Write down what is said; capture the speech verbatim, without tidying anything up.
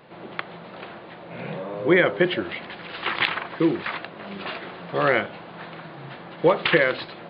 We have pictures. Cool. All right. What test